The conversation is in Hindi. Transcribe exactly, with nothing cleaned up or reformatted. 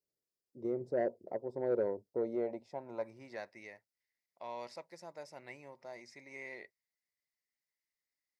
गेम से आप, आपको समझ रहे हो, तो ये एडिक्शन लग ही जाती है। और सबके साथ ऐसा नहीं होता, इसीलिए